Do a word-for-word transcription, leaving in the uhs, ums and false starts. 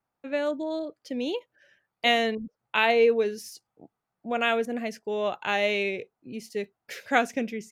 available to me. And I was when I was in high school, I used to cross country